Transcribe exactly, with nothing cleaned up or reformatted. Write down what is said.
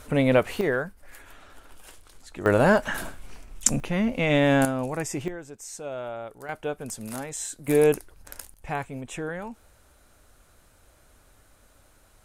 Putting it up here. Let's get rid of that. Okay, and what I see here is it's uh, wrapped up in some nice, good packing material.